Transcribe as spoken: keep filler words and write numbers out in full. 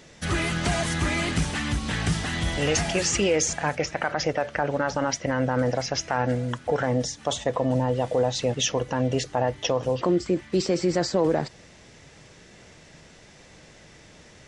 L'esquirsi és aquesta capacitat que algunes dones tenen de, mentre estan corrents, pots fer com una ejaculació i surten disparats xorros. Com si et pixessis a sobre.